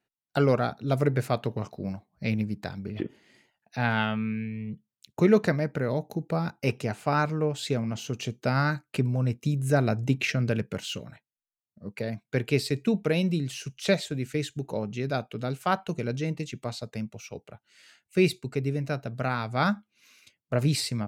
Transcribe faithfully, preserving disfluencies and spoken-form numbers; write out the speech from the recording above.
Allora, l'avrebbe fatto qualcuno, è inevitabile. Sì. Uhm, quello che a me preoccupa è che a farlo sia una società che monetizza l'addiction delle persone, okay, perché se tu prendi il successo di Facebook oggi è dato dal fatto che la gente ci passa tempo sopra. Facebook è diventata brava, bravissima